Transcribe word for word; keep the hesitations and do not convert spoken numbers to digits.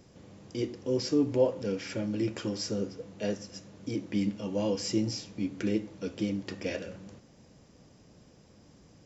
it also brought the family closer as it been a while since we played a game together